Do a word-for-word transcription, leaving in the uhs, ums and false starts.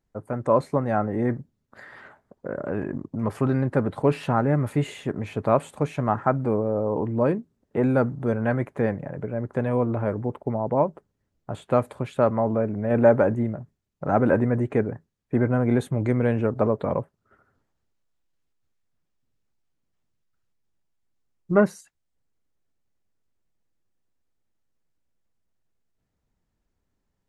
فانت اصلا يعني ايه، آه، المفروض ان انت بتخش عليها، مفيش مش هتعرفش تخش مع حد آه، اونلاين الا ببرنامج تاني. يعني برنامج تاني هو اللي هيربطكم مع بعض عشان تعرف تخش تلعب مع اونلاين، لان هي لعبة قديمة. الالعاب القديمة دي كده. في برنامج اللي اسمه جيم رينجر ده لو تعرفه. بس